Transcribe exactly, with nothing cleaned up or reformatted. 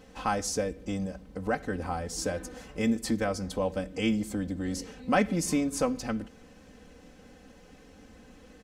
high set in record high set in two thousand twelve at eighty-three degrees. Might be seeing some temperature